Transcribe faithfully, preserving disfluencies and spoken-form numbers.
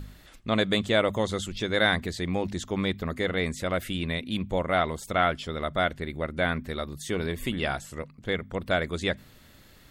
Non è ben chiaro cosa succederà, anche se molti scommettono che Renzi alla fine imporrà lo stralcio della parte riguardante l'adozione del figliastro per portare così a